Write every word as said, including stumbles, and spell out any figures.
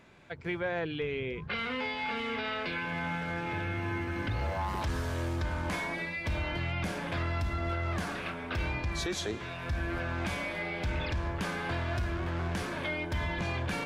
Crivelli. Sì, sì.